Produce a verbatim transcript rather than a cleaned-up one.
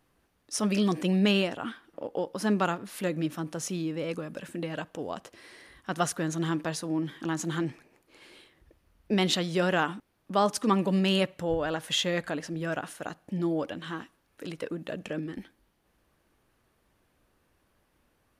som vill någonting mera. Och, och, och sen bara flög min fantasi iväg och jag började fundera på att, att vad skulle en sån här person eller en sån här människa göra? Vad skulle man gå med på eller försöka liksom göra för att nå den här lite udda drömmen?